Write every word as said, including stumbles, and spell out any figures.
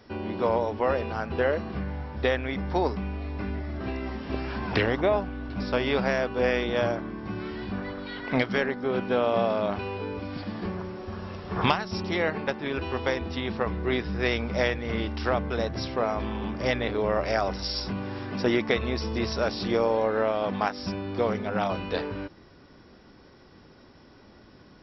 We go over and under, then we pull. There you go. So you have a, uh, a very good uh, mask here that will prevent you from breathing any droplets from anywhere else. So you can use this as your uh, mask going around.